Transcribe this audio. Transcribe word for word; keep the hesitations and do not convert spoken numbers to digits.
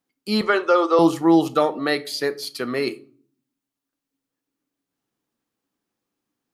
even though those rules don't make sense to me.